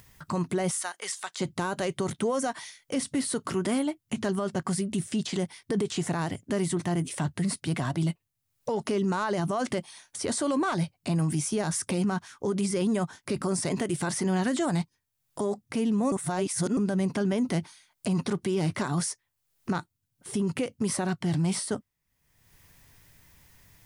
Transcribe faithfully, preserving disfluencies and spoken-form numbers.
complessa e sfaccettata e tortuosa e spesso crudele e talvolta così difficile da decifrare da risultare di fatto inspiegabile. O che il male a volte sia solo male e non vi sia schema o disegno che consenta di farsene una ragione. O che il mondo fai fondamentalmente entropia e caos. Ma finché mi sarà permesso,